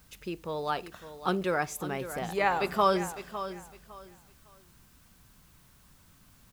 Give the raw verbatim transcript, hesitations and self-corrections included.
people like, people, like underestimate, underestimate it yeah. because yeah. because because